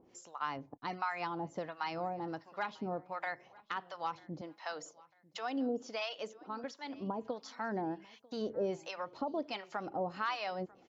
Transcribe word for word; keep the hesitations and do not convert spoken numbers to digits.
Live. I'm Mariana Sotomayor, and I'm a congressional reporter at The Washington Post. Joining me today is Congressman Michael Turner. He is a Republican from Ohio, and